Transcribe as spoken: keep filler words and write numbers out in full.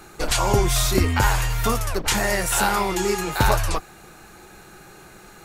Oh shit, I fuck the past, I don't even fuck my